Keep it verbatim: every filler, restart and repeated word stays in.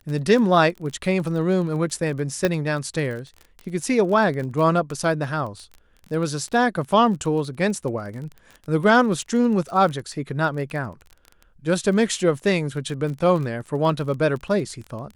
In the dim light which came from the room in which they had been sitting downstairs, he could see a wagon drawn up beside the house. There was a stack of farm tools against the wagon, and the ground was strewn with objects he could not make out. Just a mixture of things which had been thrown there for want of a better place, he thought.